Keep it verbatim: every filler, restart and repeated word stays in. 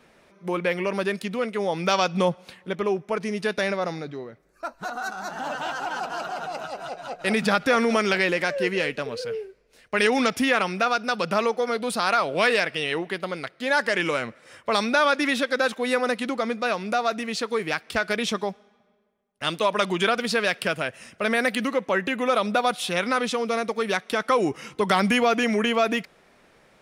બોલ બેંગ્લોરમાં જઈને કીધું ને કે હું અમદાવાદનો, એટલે પેલો ઉપરથી નીચે ત્રણ વાર અમને જોવે, એની જાતે અનુમાન લગાવી લે કે આ કેવી આઈટમ હશે. પણ એવું નથી યાર, અમદાવાદના બધા લોકો મેં કીધું સારા હોય યાર, કંઈ એવું કે તમે નક્કી ના કરી લો એમ. પણ અમદાવાદી વિશે કદાચ કોઈએ મને કીધું કે અમિતભાઈ અમદાવાદી વિશે કોઈ વ્યાખ્યા કરી શકો? આમ તો આપણા ગુજરાત વિશે વ્યાખ્યા થાય, પણ મેં એને કીધું કે પર્ટિક્યુલર અમદાવાદ શહેરના વિશે હું તને તો કોઈ વ્યાખ્યા કહું તો ગાંધીવાદી, મૂડીવાદી